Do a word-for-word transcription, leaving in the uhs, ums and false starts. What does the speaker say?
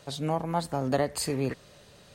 Les normes del dret civil.